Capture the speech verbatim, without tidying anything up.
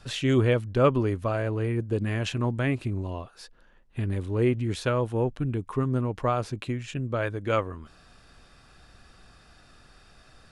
you have doubly violated the national banking laws and have laid yourself open to criminal prosecution by the government.